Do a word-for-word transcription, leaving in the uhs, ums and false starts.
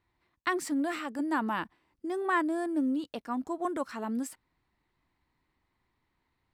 आं सोंनो हागोन नामा नों मानो नोंनि एकाउन्टखौ बन्द खालामनो सा